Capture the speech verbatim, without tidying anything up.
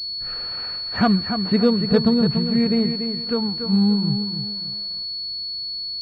참, 참 지금 대통령 지지율이 좀 음,